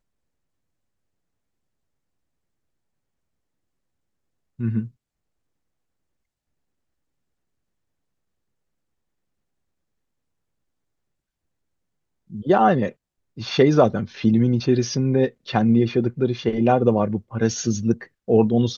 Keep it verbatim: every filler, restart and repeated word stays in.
Hı hı. Yani şey zaten filmin içerisinde kendi yaşadıkları şeyler de var. Bu parasızlık. Orada onu